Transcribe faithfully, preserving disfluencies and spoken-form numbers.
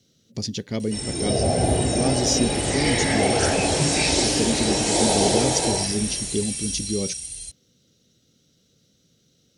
o paciente acaba indo para casa quase sempre com antibiótico, diferente das outras modalidades, que às vezes a gente interrompe o antibiótico